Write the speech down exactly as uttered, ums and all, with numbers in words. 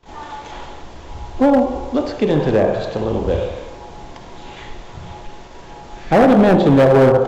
Well, let's get into that just a little bit. I already mentioned that we're